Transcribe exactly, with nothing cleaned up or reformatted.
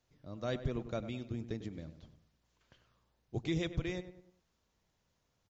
andai pelo caminho do entendimento. O que repreende